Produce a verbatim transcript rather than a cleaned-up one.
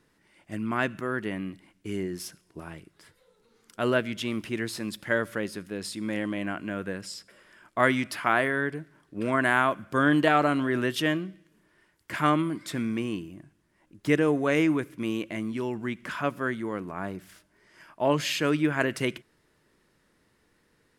and my burden is light. I love Eugene Peterson's paraphrase of this. You may or may not know this. Are you tired, worn out, burned out on religion? Come to me. Get away with me and you'll recover your life. I'll show you how to take